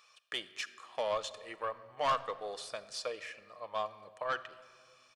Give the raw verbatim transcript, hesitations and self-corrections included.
speech caused a remarkable sensation among the party.